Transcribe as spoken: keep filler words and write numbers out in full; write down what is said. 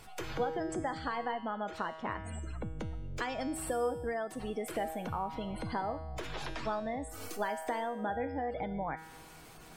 Welcome to the High Vibe Mama podcast. I am so thrilled to be discussing all things health, wellness, lifestyle, motherhood, and more.